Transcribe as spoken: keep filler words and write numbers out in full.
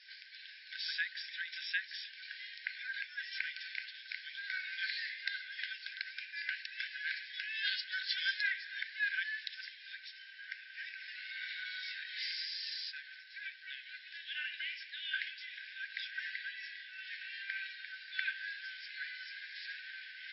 Six, three to six.